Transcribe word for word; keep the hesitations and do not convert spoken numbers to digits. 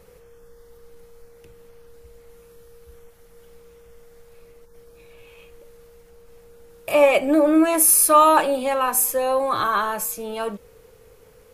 É, não, não é só em relação a, assim, ao